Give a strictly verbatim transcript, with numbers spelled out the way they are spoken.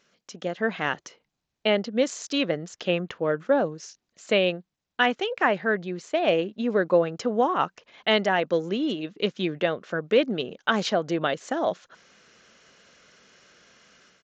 to get her hat, and Miss Stevens came toward Rose, saying, "I think I heard you say you were going to walk, and I believe if you don't forbid me, I shall do myself."